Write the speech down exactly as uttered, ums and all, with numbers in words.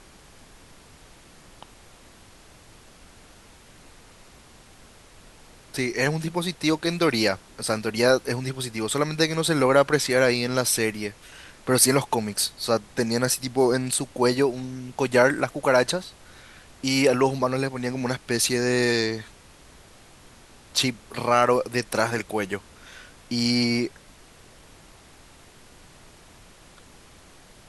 Sí, es un dispositivo que en teoría, o sea, en teoría es un dispositivo, solamente que no se logra apreciar ahí en la serie, pero sí en los cómics. O sea, tenían así tipo en su cuello un collar, las cucarachas, y a los humanos les ponían como una especie de chip raro detrás del cuello. Y